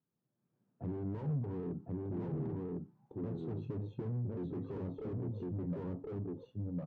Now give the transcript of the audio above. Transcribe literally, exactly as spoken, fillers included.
Elle est membre, elle est membre de l'association des décorateurs de cinéma.